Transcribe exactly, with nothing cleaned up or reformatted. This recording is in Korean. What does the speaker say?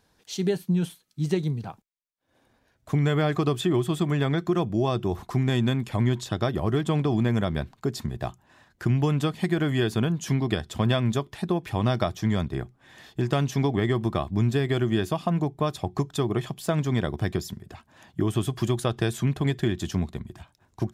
씨비에스 뉴스 이재기입니다. 국내외 할 것 없이 요소수 물량을 끌어모아도 국내에 있는 경유차가 열흘 정도 운행을 하면 끝입니다. 근본적 해결을 위해서는 중국의 전향적 태도 변화가 중요한데요. 일단 중국 외교부가 문제 해결을 위해서 한국과 적극적으로 협상 중이라고 밝혔습니다. 요소수 부족 사태의 숨통이 트일지 주목됩니다.